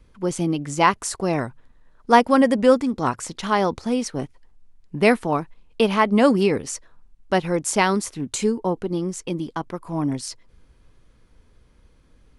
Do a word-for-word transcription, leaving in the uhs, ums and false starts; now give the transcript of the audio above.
was an exact square, like one of the building blocks a child plays with. Therefore, it had no ears, but heard sounds through two openings in the upper corners.